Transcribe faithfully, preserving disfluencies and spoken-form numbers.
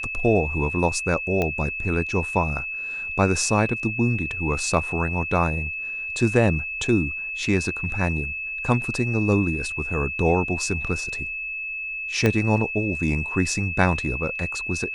the poor who have lost their all by pillage or fire, by the side of the wounded who are suffering or dying. To them, too, she is a companion, comforting the lowliest with her adorable simplicity, shedding on all the increasing bounty of her exquisite